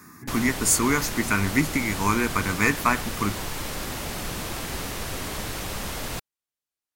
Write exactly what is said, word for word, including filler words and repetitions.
Manipuliertes Soja spielt eine wichtige Rolle bei der weltweiten Produktion